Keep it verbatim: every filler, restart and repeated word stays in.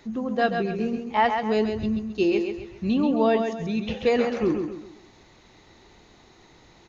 to the building as well in case New World's bid fell through.